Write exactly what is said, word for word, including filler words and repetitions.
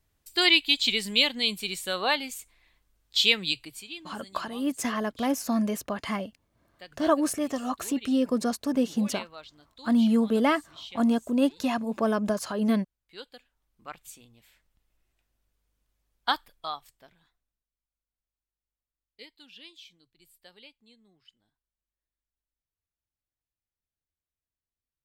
Историки чрезмерно интересовались, чем Екатерина भर्खरै занималась. चालकलाई सन्देश पठाए, तर Тогда как उसले त в रक्सी истории पिएको जस्तो देखिन्छ। более важно то, अनि यो чем она बेला अन्य восхищалась. कुनै क्याब उपलब्ध छैनन्। Петр Бартенев. От автора. Эту женщину представлять не нужно.